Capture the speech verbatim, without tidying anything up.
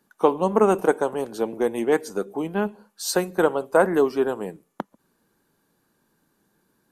Que el nombre d'atracaments amb ganivets de cuina s'ha incrementat lleugerament.